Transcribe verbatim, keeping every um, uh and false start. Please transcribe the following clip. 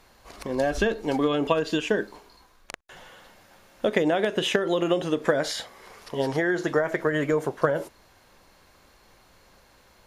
And that's it. And we'll go ahead and apply this to the shirt. Okay, now I got the shirt loaded onto the press. And here's the graphic ready to go for print.